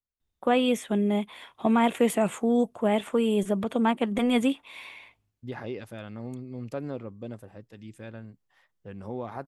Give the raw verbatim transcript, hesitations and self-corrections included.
كويس، وان هم عرفوا يسعفوك وعرفوا يظبطوا معاك الدنيا دي. دي حقيقة فعلا، انا مم- ممتن لربنا في الحتة دي فعلا، لان هو